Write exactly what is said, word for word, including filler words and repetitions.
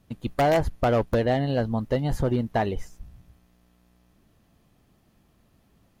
Equipadas para operar en las montañas orientales.